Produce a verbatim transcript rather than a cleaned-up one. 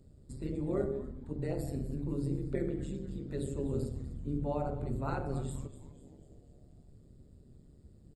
exterior pudesse, inclusive, permitir que pessoas, embora privadas de